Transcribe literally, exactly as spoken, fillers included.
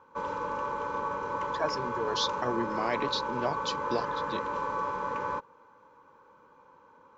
Passengers are reminded not to block the